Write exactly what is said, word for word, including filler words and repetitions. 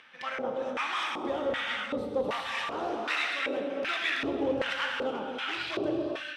আমার মুস্তাফা